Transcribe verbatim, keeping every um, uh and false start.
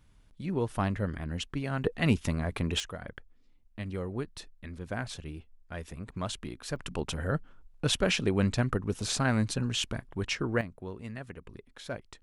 You will find her manners beyond anything I can describe, and your wit and vivacity, I think, must be acceptable to her, especially when tempered with the silence and respect which her rank will inevitably excite.